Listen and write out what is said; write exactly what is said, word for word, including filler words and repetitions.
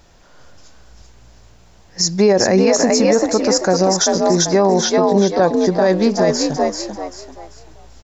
Сбер, а если а тебе кто-то сказал, что ты сделал что-то не так, ты бы обиделся?